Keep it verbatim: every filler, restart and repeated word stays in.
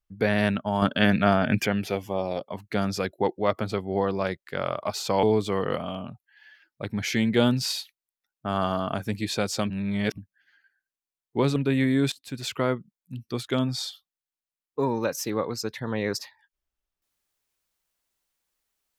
ban on and uh, in terms of uh, of guns like what weapons of war like uh, assaults or uh, like machine guns. Uh, I think you said something. It was them that you used to describe those guns. Oh, let's see. What was the term I used?